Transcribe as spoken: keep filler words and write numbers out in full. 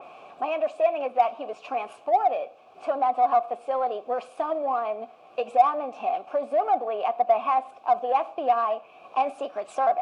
My understanding is that he was transported to a mental health facility where someone examined him, presumably at the behest of the F B I and Secret Service.